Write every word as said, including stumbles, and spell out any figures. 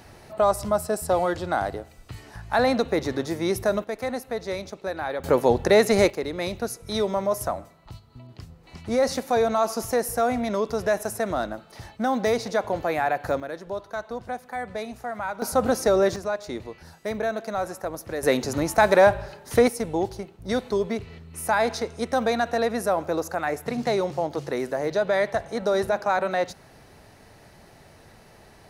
Próxima sessão ordinária. Além do pedido de vista, no pequeno expediente o plenário aprovou treze requerimentos e uma moção. E este foi o nosso Sessão em Minutos dessa semana. Não deixe de acompanhar a Câmara de Botucatu para ficar bem informado sobre o seu legislativo. Lembrando que nós estamos presentes no Instagram, Facebook, YouTube, site e também na televisão pelos canais trinta e um ponto três da Rede Aberta e dois da Claro Net.